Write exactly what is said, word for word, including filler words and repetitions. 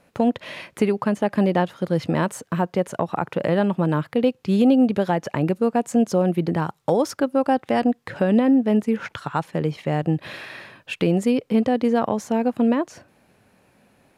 Punkt. C D U-Kanzlerkandidat Friedrich Merz hat jetzt auch aktuell dann nochmal nachgelegt. Diejenigen, die bereits eingebürgert sind, sollen wieder ausgebürgert werden können, wenn sie straffällig werden. Stehen Sie hinter dieser Aussage von Merz?